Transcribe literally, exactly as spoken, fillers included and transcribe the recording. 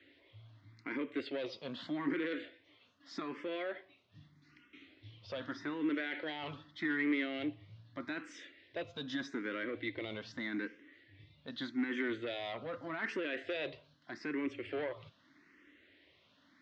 I hope this was informative so far. Cypress Hill in the background cheering me on, but that's that's the gist of it. I hope you can understand it. It just measures uh, what, what actually I said I said once before.